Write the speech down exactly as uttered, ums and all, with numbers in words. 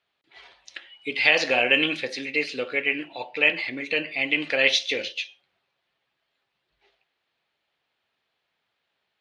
It has gardening facilities located in Auckland, Hamilton and in Christchurch.